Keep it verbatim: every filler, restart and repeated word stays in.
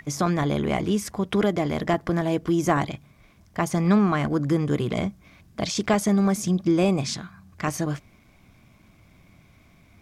de somn ale lui Alice cu o tură de alergat până la epuizare, ca să nu mai aud gândurile, dar și ca să nu mă simt leneșă, ca să...